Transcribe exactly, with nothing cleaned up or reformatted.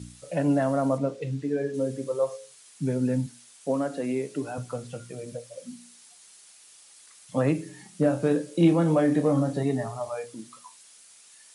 N lambda मतलब integrated multiple of wavelength होना चाहिए to have constructive interference, right. या फिर इवन मल्टीपल होना चाहिए लैम्बडा बाय टू का।